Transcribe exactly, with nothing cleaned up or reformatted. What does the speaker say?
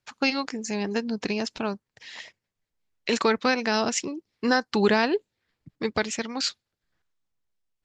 Tampoco digo que se vean desnutridas, pero el cuerpo delgado así, natural, me parece hermoso.